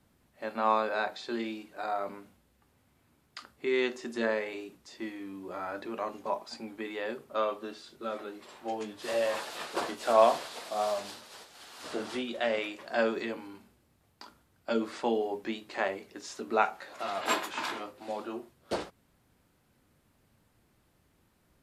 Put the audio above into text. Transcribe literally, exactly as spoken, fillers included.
and I'm actually um, here today to uh, do an unboxing video of this lovely Voyage Air guitar, um, the V A O M oh four B K. It's the black uh, orchestra model.